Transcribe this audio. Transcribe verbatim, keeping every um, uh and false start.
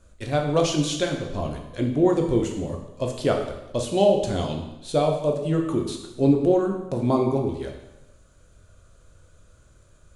It had a Russian stamp upon it and bore the postmark of Kyata, a small town south of Irkutsk on the border of Mongolia.